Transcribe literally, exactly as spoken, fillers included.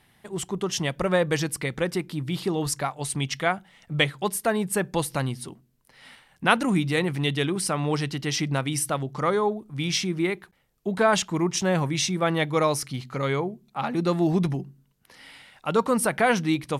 uskutočnia prvé bežecké preteky Vychylovská osmička, beh od stanice po stanicu. Na druhý deň v nedeľu sa môžete tešiť na výstavu krojov, výšiviek, ukážku ručného vyšívania goralských krojov a ľudovú hudbu. A dokonca každý, kto